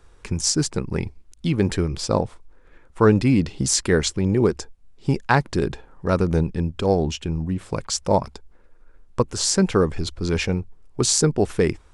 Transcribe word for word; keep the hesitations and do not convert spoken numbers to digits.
consistently, even to himself. For indeed, he scarcely knew it. He acted rather than indulged in reflex thought. But the center of his position was simple faith